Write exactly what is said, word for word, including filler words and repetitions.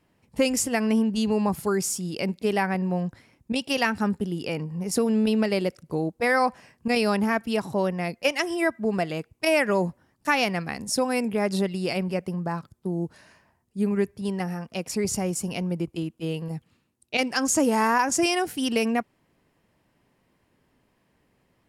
things lang na hindi mo ma-foresee and kailangan mong, may kailangan kang piliin. So, may mali-let go. Pero, ngayon, happy ako na, and ang hirap bumalik, pero, kaya naman. So, ngayon, gradually, I'm getting back to yung routine ng exercising and meditating. And ang saya, ang saya ng feeling na